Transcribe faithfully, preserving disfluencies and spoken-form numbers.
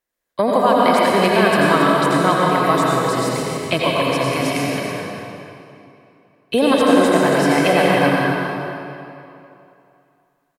Onko vaatteista ylipäänsä mahdollista nauttia vastuullisesti ekokriisin keskellä? Ilmastoystävällisiä elämäntapoja.